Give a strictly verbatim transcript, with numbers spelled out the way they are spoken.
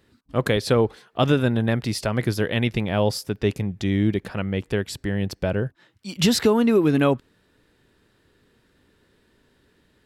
Okay, so other than an empty stomach, is there anything else that they can do to kind of make their experience better? Just go into it with an open